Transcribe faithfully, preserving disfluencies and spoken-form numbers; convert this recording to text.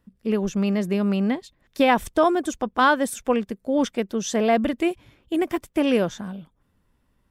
λίγους μήνες, δύο μήνες. Και αυτό με τους παπάδες, τους πολιτικούς και τους celebrity είναι κάτι τελείως άλλο.